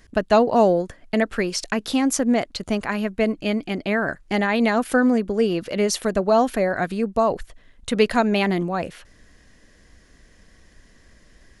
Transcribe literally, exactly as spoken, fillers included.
But though old and a priest, I can submit to think I have been in an error, and I now firmly believe it is for the welfare of you both to become man and wife.